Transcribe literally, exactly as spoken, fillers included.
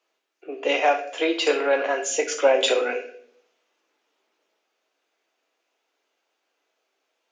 They have three children and six grandchildren.